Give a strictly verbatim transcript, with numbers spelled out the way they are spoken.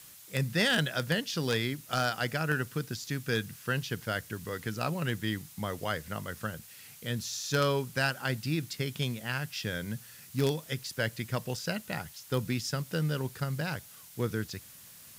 And then eventually uh, I got her to put the stupid Friendship Factor book because I wanted to be my wife, not my friend. And so that idea of taking action, you'll expect a couple setbacks. There'll be something that'll come back, whether it's a